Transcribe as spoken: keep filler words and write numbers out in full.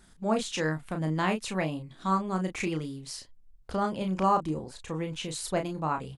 Moisture from the night's rain hung on the tree leaves, clung in globules to Rince's sweating body.